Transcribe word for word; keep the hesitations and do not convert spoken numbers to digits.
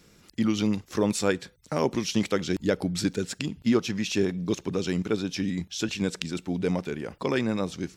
Illusion Frontside, a oprócz nich także Jakub Zytecki i oczywiście gospodarze imprezy, czyli szczecinecki zespół Demateria. Kolejne nazwy